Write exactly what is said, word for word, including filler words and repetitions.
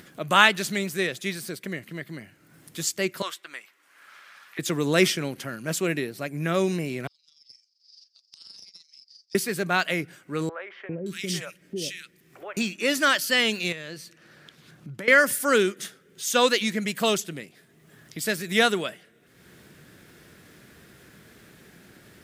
Abide just means this. Jesus says, come here, come here, come here. Just stay close to me. It's a relational term. That's what it is. Like, know me. And this is about a relationship. What he is not saying is bear fruit so that you can be close to me. He says it the other way.